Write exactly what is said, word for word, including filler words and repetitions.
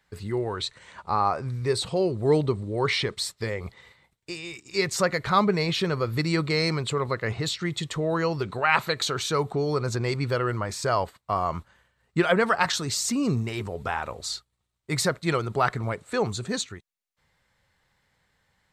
with yours. Uh, this whole World of Warships thing, it's like a combination of a video game and sort of like a history tutorial. The graphics are so cool. And as a Navy veteran myself, um, you know, I've never actually seen naval battles, except, you know, in the black and white films of history.